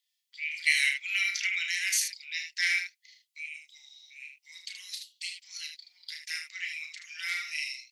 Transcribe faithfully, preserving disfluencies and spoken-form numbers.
como que de alguna otra manera se conecta como con otros tipos de cubo que están por en otros lados de,